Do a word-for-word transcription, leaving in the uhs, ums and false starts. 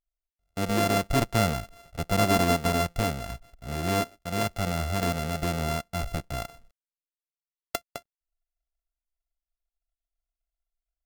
Portana, preparado de la pena, había trabajado en la Medina África.